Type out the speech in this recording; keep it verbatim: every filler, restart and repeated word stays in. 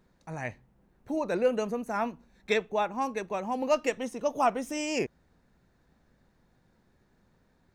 อะไรพูดแต่เรื่องเดิมซ้ำๆเก็บกวาดห้องเก็บกวาดห้องมึงก็เก็บไปสิก็กวาดไปสิ